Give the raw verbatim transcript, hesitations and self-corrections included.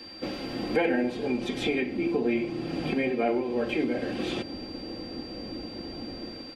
veterans and succeeded equally to be by World War Two veterans.